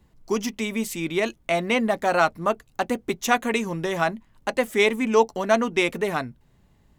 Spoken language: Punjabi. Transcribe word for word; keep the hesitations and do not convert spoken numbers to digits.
ਕੁੱਝ ਟੀ.ਵੀ. ਸੀਰੀਅਲ ਇੰਨੇ ਨਕਾਰਾਤਮਕ ਅਤੇ ਪਿਛਾਖੜੀ ਹੁੰਦੇ ਹਨ ਅਤੇ ਫਿਰ ਵੀ ਲੋਕ ਉਨ੍ਹਾਂ ਨੂੰ ਦੇਖਦੇ ਹਨ।